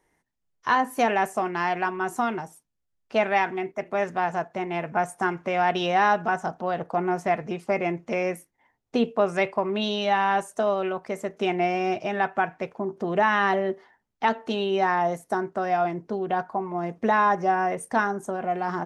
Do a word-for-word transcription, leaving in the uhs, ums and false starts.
hacia la zona del Amazonas, que realmente pues vas a tener bastante variedad, vas a poder conocer diferentes tipos de comidas, todo lo que se tiene en la parte cultural, actividades tanto de aventura como de playa, descanso, de relajación.